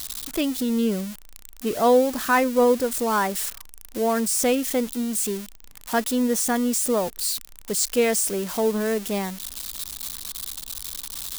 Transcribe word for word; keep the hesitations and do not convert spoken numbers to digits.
I think he knew. The old high road of life, worn safe and easy, hugging the sunny slopes, would scarcely hold her again.